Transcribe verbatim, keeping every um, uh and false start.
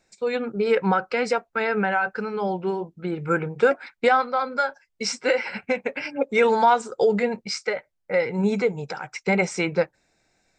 Soy'un bir makyaj yapmaya merakının olduğu bir bölümdü. Bir yandan da işte Yılmaz o gün işte e, Niğde miydi artık neresiydi?